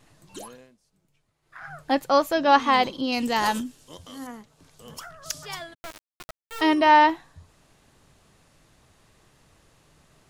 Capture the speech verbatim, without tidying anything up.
Let's also go ahead and um and uh